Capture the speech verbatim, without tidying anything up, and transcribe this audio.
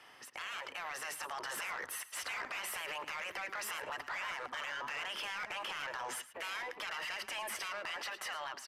and irresistible desserts. Start by saving thirty-three percent with Prime on Alberticare and candles. Then get a fifteen stem bunch of tulips